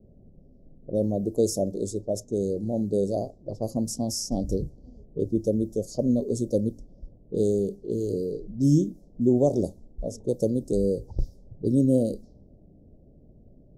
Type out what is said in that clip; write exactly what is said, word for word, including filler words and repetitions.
vraiment di koy sant aussi parce que moom déjà dafa xam sens santé et puis tamit xam na aussi tamit lii lu war la parce que tamit dañu ne